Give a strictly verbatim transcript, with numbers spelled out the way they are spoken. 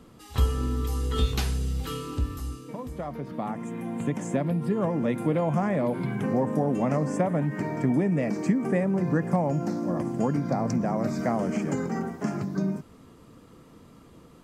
Post Office Box six seven zero, Lakewood, Ohio, four four one oh seven to win that two-family brick home or a forty thousand dollar scholarship.